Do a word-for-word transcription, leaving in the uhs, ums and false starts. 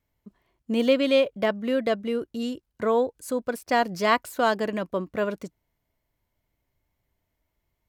നിലവിലെ WWE raw superstar Jack സ്വാഗറിനൊപ്പം പ്രവർത്തിച്ചു.